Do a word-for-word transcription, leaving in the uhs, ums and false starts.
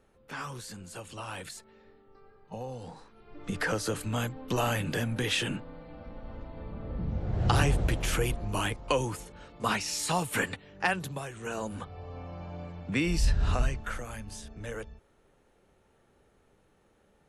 Thousands of lives, all because of my blind ambition. I've betrayed my oath, my sovereign, and my realm. These high crimes merit